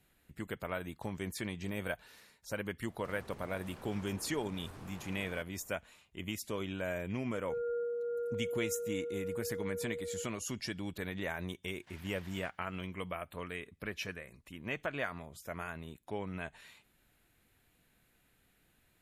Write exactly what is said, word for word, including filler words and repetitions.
Più che parlare di Convenzione di Ginevra sarebbe più corretto parlare di convenzioni di Ginevra, vista e visto il numero di, questi, eh, di queste convenzioni che si sono succedute negli anni e, e via via hanno inglobato le precedenti. Ne parliamo stamani con